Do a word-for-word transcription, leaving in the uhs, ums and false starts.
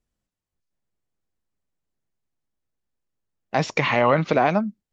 اذكى حيوان في العالم؟